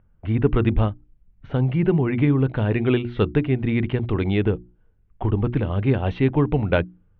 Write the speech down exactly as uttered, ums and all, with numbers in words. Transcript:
ഗീതപ്രതിഭ സംഗീതമൊഴികെയുള്ള കാര്യങ്ങളിൽ ശ്രദ്ധ കേന്ദ്രീകരിക്കാൻ തുടങ്ങിയത് കുടുംബത്തിലാകെ ആശയക്കുഴപ്പമുണ്ടാക്കി.